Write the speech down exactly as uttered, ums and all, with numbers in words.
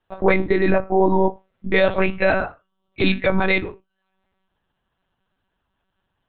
fuente del apodo Garringa el Camarero.